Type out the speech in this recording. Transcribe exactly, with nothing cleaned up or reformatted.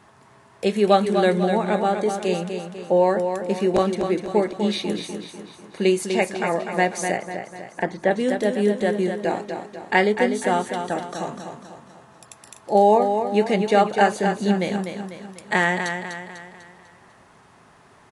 If you want to learn more about this game, or if you want to report issues, please check our website at w w w dot elegant soft dot com. Or you can drop us an email at